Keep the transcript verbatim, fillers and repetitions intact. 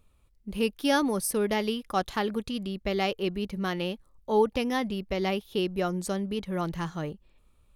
ঢেকীয়া, মচুৰ দালি, কঁঠালগুটি দি পেলাই এবিধ মানে ঔটেঙা দি পেলাই সেই ব্যঞ্জনবিধ ৰন্ধা হয়